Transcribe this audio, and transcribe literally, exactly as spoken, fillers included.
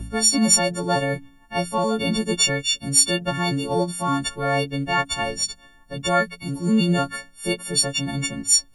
Pressing aside the letter, I followed into the church and stood behind the old font where I had been baptized, a dark and gloomy nook fit for such an entrance.